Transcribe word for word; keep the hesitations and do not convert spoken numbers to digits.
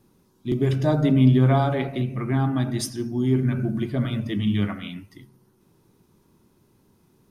Libertà di migliorare il programma e distribuirne pubblicamente i miglioramenti.